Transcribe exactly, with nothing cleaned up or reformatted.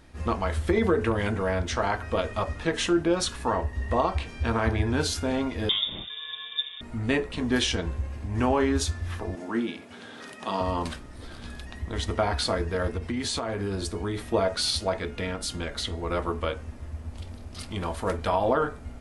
not my favorite Duran Duran track, but a picture disc for a buck. And I mean, this thing is mint condition, noise free. Um, there's the backside there. The B-side is the Reflex, like a dance mix or whatever, but you know, for a dollar,